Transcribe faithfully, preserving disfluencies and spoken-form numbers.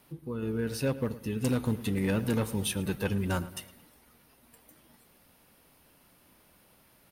Esto puede verse a partir de la continuidad de la función determinante.